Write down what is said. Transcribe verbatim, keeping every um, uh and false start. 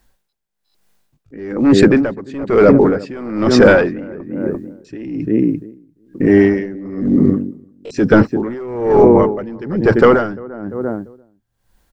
Eh, un setenta por ciento de la población no se ha adherido. Sí. Eh, se transcurrió aparentemente hasta ahora